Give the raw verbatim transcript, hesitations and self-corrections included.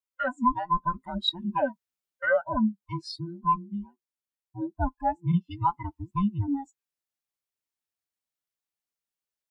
Es grabado por causalidad. Hoy es un buen día. Un podcast dirigido a profes de idiomas.